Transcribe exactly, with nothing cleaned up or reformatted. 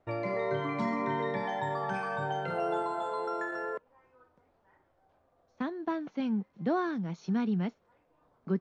さんばん線、ドアが閉まります。